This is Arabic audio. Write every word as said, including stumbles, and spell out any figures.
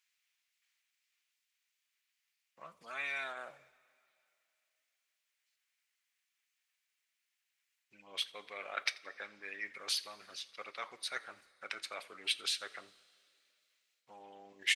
والله المواصلات بقى، قعدت في مكان بعيد أصلا، هتضطر تاخد سكن، هتدفع فلوس للسكن ومش